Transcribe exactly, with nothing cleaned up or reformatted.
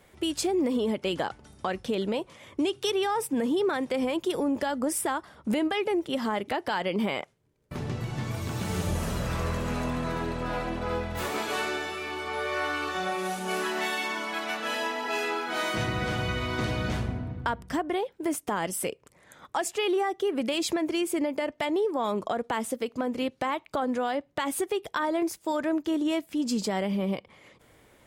पीछे नहीं हटेगा। और खेल में निक किरियोस नहीं मानते हैं कि उनका गुस्सा विंबलडन की हार का कारण है। अब खबरें विस्तार से। ऑस्ट्रेलिया की विदेश मंत्री सीनेटर पेनी वोंग और पैसिफिक मंत्री PAT Conroy Pacific islands forum के लिए फिजी जा रहे हैं।